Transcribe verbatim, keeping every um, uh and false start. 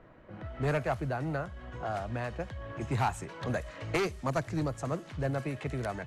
මේ රටේ අපි දන්න මෑත ඉතිහාසය. හොඳයි. ඒ මතක් කිරීමත් සමග දැන් අපි කෙටි විරාමයක්